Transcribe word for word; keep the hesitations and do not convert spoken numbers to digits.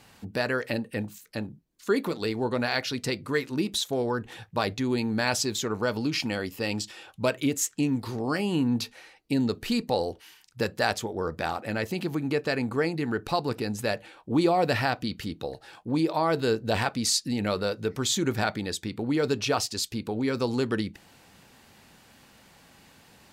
better. And, and, and frequently, we're going to actually take great leaps forward by doing massive sort of revolutionary things. But it's ingrained in the people that that's what we're about. And I think if we can get that ingrained in Republicans, that we are the happy people, we are the the happy, you know, the, the pursuit of happiness people, we are the justice people, we are the liberty people.